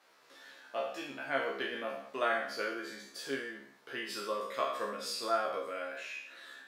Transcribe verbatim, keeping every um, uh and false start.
I didn't have a big enough blank, so this is two pieces I've cut from a slab of ash.